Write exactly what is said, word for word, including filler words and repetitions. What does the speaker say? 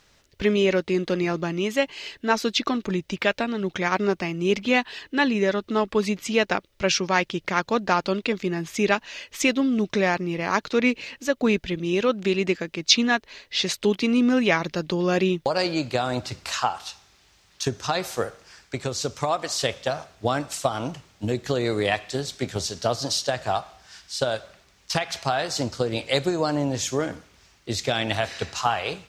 Премиерот Ентони Албанезе насочи кон политиката на нуклеарната енергија на лидерот на опозицијата, прашувајќи како Датон ќе финансира седум нуклеарни реактори за кои премиерот вели дека ќе чинат шестстотини милиарда долари. What are you going to cut to pay for it? Because the private sector won't fund nuclear reactors because it doesn't stack up. So taxpayers, including everyone in this room, is going to have to pay